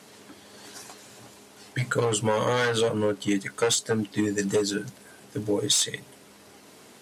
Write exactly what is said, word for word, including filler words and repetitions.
"Because my eyes are not yet accustomed to the desert," the boy said.